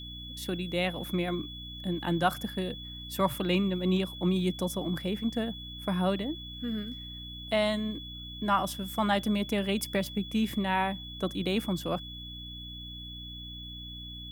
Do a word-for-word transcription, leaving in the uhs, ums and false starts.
solidaire of meer een aandachtige, zorgverlenende manier om je je tot de omgeving te verhouden. Mm-hmm. En nou, als we vanuit een meer theoretisch perspectief naar dat idee van zorg